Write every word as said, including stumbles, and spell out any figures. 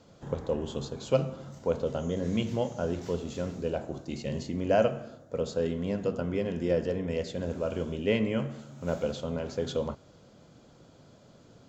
supuesto abuso sexual, puesto también el mismo a disposición de la justicia. En similar procedimiento también el día de ayer inmediaciones del barrio Milenio, una persona del sexo masculino